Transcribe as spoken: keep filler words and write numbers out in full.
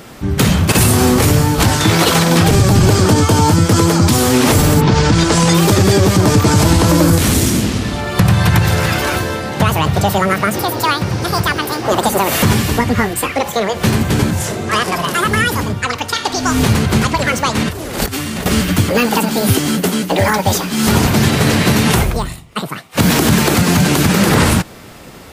Petition long lost boss. Petition Joy. Okay, job hunting. Yeah, petition's over. Welcome home, sir. Put up the scanner, will you? Oh, I have to over there. I have my eyes open. I want to protect the people I put in harm's way. A man that doesn't please. I do all of this. Yeah, I can fly.